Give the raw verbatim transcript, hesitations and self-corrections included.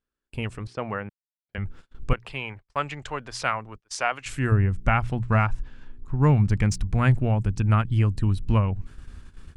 came from somewhere in the time, but Cain, plunging toward the sound with the savage fury of baffled wrath, caromed against a blank wall that did not yield to his blow.